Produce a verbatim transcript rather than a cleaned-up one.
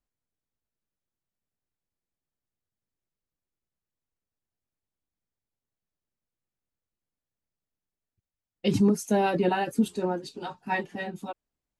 Ich muss da dir leider zustimmen. Also ich bin auch kein Fan von